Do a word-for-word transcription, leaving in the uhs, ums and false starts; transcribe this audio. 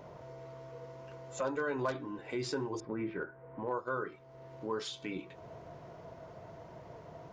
Thunder and lighten, hasten with leisure, more hurry, worse speed.